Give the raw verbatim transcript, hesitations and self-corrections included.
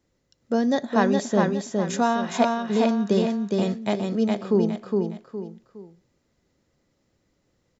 Bernard Harrison, Chua Hak Lien Dave, and Edwin Koo.